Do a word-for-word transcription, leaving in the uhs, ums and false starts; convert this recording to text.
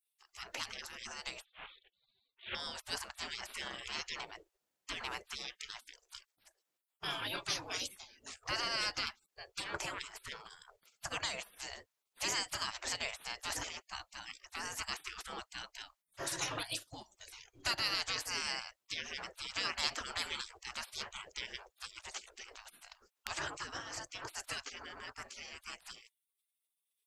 反叛的时候就是律师，然后说什么台湾社要对你们对你们第一批反叛，啊，又被威胁了。对对对对对，当天晚上啊，这个律师就是这个不是律师，就是黑哥哥，就是这个小松的哥哥，就是他们一伙的。对对对，就是电视剧，就是连同另外两个就新版电视剧这几个对头的，我就很可怕，是当时这天妈妈跟天爷在对。